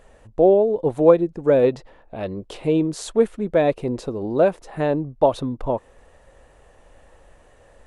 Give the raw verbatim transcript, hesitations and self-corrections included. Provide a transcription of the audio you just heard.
Ball avoided the red and came swiftly back into the left-hand bottom pocket.